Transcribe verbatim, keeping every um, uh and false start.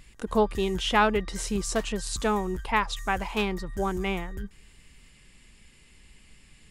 The Colchians shouted to see such a stone cast by the hands of one man.